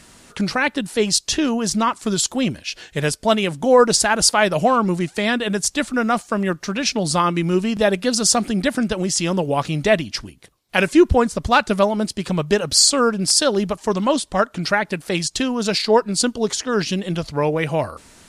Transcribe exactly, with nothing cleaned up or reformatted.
Contracted Phase two is not for the squeamish. It has plenty of gore to satisfy the horror movie fan, and it's different enough from your traditional zombie movie that it gives us something different than we see on The Walking Dead each week. At a few points, the plot developments become a bit absurd and silly, but for the most part, Contracted Phase two is a short and simple excursion into throwaway horror.